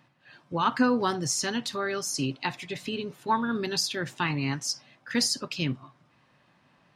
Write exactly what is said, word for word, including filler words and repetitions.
Wako won the senatorial seat after defeating former Minister of Finance Chris Okemo.